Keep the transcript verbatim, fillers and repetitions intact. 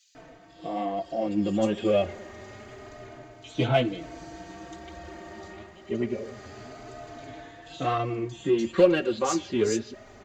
uh, on the monitor behind me. Here we go. Um, the ProNet Advanced series